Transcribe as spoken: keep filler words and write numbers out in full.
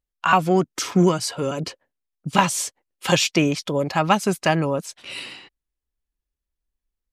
Avotours hört. Was verstehe ich drunter? Was ist da los?